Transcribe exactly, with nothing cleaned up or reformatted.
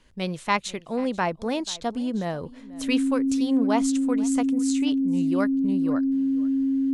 Manufactured only by Blanche W. Moe, three fourteen West forty-second Street, New York, New York.